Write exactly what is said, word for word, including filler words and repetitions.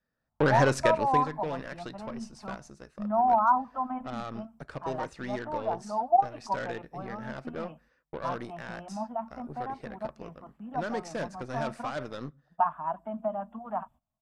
We're ahead of schedule. Things are going actually twice as fast as I thought they would. Um, a couple of our three-year goals that I started a year and a half ago, we're already at, uh, we've already hit a couple of them. And that makes sense because I have five of them.